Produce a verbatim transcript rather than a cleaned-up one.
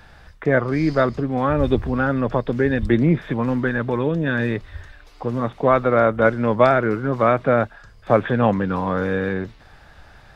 che arriva al primo anno dopo un anno fatto bene, benissimo, non bene a Bologna, e con una squadra da rinnovare o rinnovata fa il fenomeno. Eh,